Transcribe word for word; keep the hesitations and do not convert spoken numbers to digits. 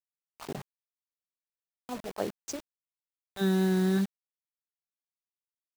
아 뭐가 있지? 음.